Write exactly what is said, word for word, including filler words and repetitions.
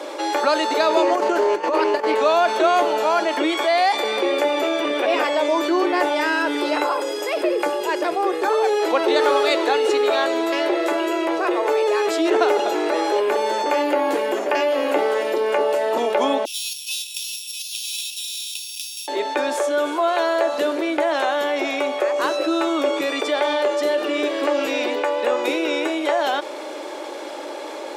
Loli digawa mundur, kok tadi godong, kok ada duitnya. Eh aja munduran ya, biar aja mundur. Kok dia nawang edan sini kan? Mana nawang edan? Sira. Kubuk. Itu semua demi Nyai. Aku kerja jadi kuli demi